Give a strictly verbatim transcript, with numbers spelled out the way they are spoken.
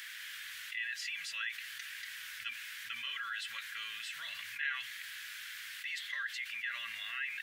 And it seems like the, the motor is what goes wrong. Now, these parts you can get online,